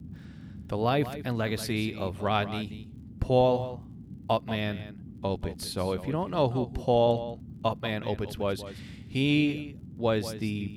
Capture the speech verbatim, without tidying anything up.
The life and legacy of Rodney Paul Upman Opitz. So if you don't know who Paul Upman Opitz was, he was the